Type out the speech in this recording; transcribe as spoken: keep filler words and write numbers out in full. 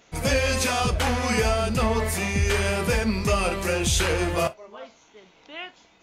Gjabuja noci edhe mbar preshe